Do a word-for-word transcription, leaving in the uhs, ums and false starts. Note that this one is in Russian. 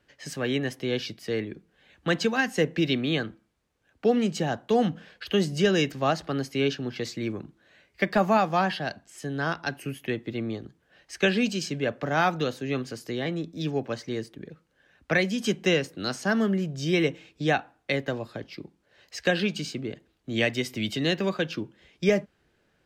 со своей настоящей целью. Мотивация перемен. Помните о том, что сделает вас по-настоящему счастливым. Какова ваша цена отсутствия перемен? Скажите себе правду о своем состоянии и его последствиях. Пройдите тест, на самом ли деле я этого хочу. Скажите себе, я действительно этого хочу. Я